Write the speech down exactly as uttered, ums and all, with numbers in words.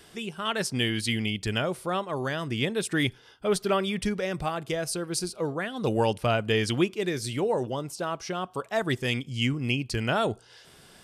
The hottest news you need to know from around the industry, hosted on YouTube and podcast services around the world five days a week. It is your one-stop shop for everything you need to know.